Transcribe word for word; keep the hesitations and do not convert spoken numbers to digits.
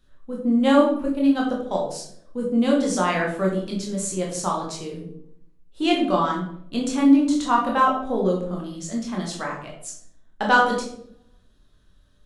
with no quickening of the pulse, with no desire for the intimacy of solitude. He had gone, intending to talk about polo ponies and tennis rackets, about the t